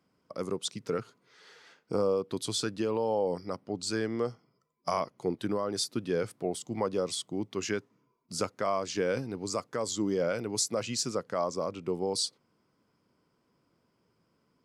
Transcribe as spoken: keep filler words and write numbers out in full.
evropský trh. To, co se dělo na podzim a kontinuálně se to děje v Polsku, Maďarsku, to, že zakáže nebo zakazuje nebo snaží se zakázat dovoz